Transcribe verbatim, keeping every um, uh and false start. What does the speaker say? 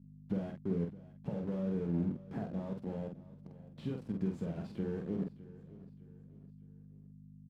back with Paul Rudd and Patton Oswalt. Just a disaster. It was